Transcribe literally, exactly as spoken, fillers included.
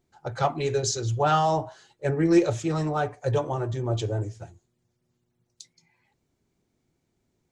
accompany this as well, and really a feeling like I don't want to do much of anything.